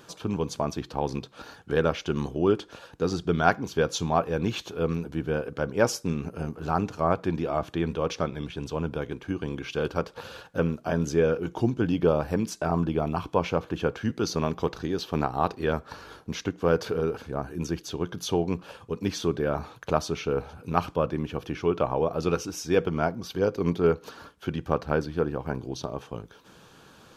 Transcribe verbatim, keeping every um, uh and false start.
fünfundzwanzigtausend Wählerstimmen holt. Das ist bemerkenswert, zumal er nicht, ähm, wie wir beim ersten äh, Landrat, den die AfD in Deutschland, nämlich in Sonneberg in Thüringen gestellt hat, ähm, ein sehr kumpeliger, hemdsärmeliger, nachbarschaftlicher Typ ist, sondern Cottret ist von der Art eher ein Stück weit äh, ja, in sich zurückgezogen und nicht so der klassische Nachbar, dem ich auf die Schulter haue. Also das ist sehr bemerkenswert und äh, für die Partei sicherlich auch ein großer Erfolg.